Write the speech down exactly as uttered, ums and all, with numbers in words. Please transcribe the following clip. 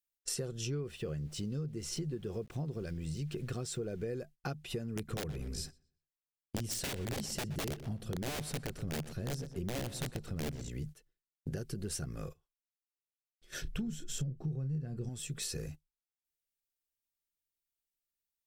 Sergio Fiorentino décide de reprendre la musique grâce au label Appian Recordings. Il sort huit C D entre mille neuf cent quatre-vingt-treize et mille neuf cent quatre-vingt-dix-huit, date de sa mort. Tous sont couronnés d'un grand succès.